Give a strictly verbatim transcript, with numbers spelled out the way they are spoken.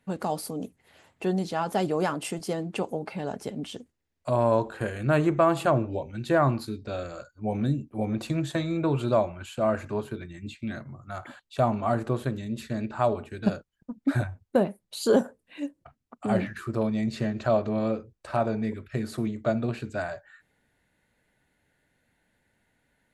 会告诉你，就是你只要在有氧区间就 OK 了，减脂。OK，那一般像我们这样子的，我们我们听声音都知道我们是二十多岁的年轻人嘛。那像我们二十多岁年轻人，他我觉得对，是，二十嗯，出头年轻人差不多，他的那个配速一般都是在